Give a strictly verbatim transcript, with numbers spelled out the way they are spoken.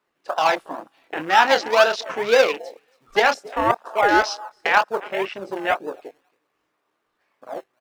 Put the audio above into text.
to iPhone. And that has let us create desktop class applications and networking. Right?